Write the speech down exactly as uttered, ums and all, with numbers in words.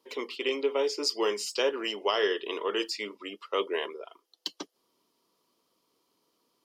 computing devices were instead rewired in order to reprogram them.